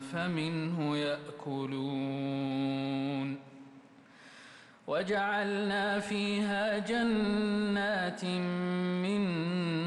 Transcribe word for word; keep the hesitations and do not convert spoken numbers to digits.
فمنه يأكلون وجعلنا فيها جنات من